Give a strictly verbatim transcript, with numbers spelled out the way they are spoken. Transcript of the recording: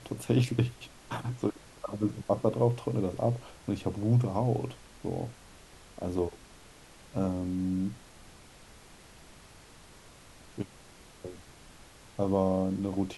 tatsächlich. So, ich kann ein bisschen Wasser drauf, trockne das ab und ich habe gute Haut. So, also, ähm, aber eine Routine.